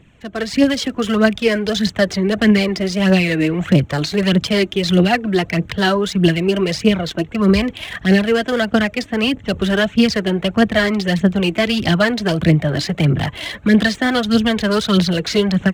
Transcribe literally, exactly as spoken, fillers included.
La separació de Txecoslovàquia en dos estats independents és ja gairebé un fet. Els líders txec i eslovac, Václav Klaus i Vladimir Messier, respectivament, han arribat a un acord aquesta nit que posarà fi a setanta-quatre anys d'estat unitari abans del trenta de setembre. Mentrestant, els dos vencedors a les eleccions